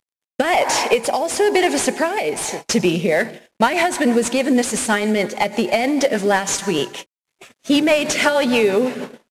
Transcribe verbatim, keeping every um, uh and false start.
But it's also a bit of a surprise to be here. My husband was given this assignment at the end of last week. He may tell you